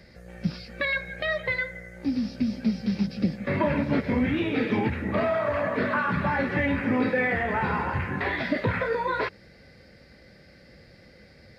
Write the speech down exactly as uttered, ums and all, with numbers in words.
Foi muito lindo, oh, a paz dentro dela.